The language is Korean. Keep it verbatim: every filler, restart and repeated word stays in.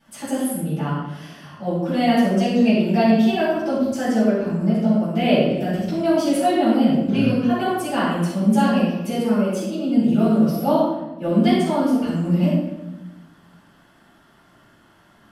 찾았습니다. 어, 우크라이나 전쟁 중에 민간이 피해가 컸던 부차 지역을 방문했던 건데 일단 대통령실 설명은 우리군 음. 파병지가 아닌 전장에 국제사회의 책임 있는 일원으로서 연대 차원에서 방문을 했